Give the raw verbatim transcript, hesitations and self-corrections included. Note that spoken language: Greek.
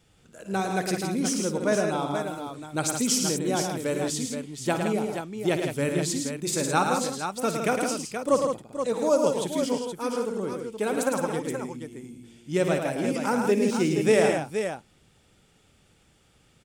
Να, να ξεκινήσουν εδώ πέρα να, να, να στήσουν μια κυβέρνηση για μια διακυβέρνηση της Ελλάδας στα δικά τους πρότυπα. Εγώ εδώ ψηφίζω αύριο το πρωί. Και να μην στεναχωριέται η Εύα η καλή, αν δεν είχε ιδέα